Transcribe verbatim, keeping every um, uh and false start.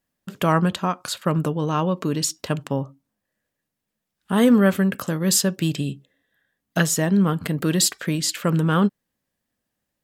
Dharma talks from the Wallowa Buddhist Temple. I am Reverend Clarissa Beatty, a Zen monk and Buddhist priest from the mountain.